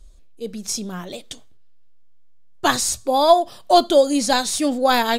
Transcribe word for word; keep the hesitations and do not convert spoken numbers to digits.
et puis ti malet. Passeport, autorisation voyage